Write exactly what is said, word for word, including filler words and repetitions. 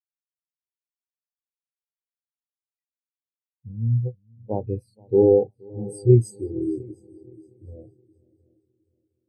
ヨーロッパですと、スイスの